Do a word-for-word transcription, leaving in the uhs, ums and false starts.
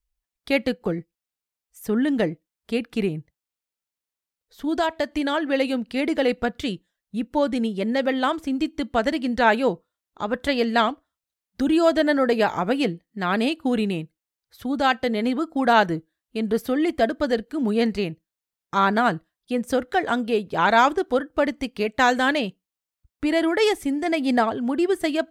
கேட்டுக்கொள். சொல்லுங்கள், கேட்கிறேன். சூதாட்டத்தினால் விளையும் கேடுகளைப் பற்றி இப்போது நீ என்னவெல்லாம் சிந்தித்துப் பதறுகின்றாயோ அவற்றையெல்லாம் துரியோதனனுடைய அவையில் நானே கூறினேன். சூதாட்ட நினைவு கூடாது என்று சொல்லி தடுப்பதற்கு முயன்றேன். ஆனால் என் சொற்கள் அங்கே யாராவது பொருட்படுத்தி கேட்டால்தானே? பிறருடைய சிந்தனையினால் முடிவு செய்ய